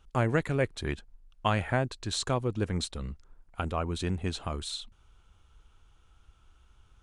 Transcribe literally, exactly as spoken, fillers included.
I recollected I had discovered Livingstone, and I was in his house.